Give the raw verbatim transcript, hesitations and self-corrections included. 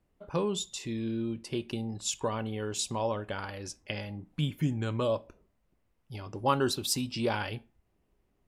Opposed to taking scrawnier, smaller guys and beefing them up. You know, the wonders of C G I.